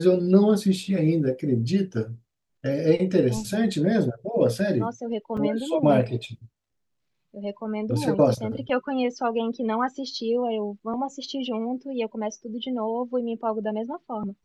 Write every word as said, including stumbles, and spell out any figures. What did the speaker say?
eu não assisti ainda, acredita? É, é interessante mesmo? É boa, série? Nossa, eu Ou é recomendo só muito. marketing? Eu recomendo Você muito. gosta? Sempre que eu conheço alguém que não assistiu, aí eu vamos assistir junto e eu começo tudo de novo e me empolgo da mesma forma.